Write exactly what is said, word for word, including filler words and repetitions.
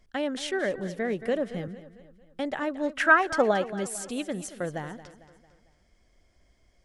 I am sure it was very good of him, and I will try to like Miss Stevens for that.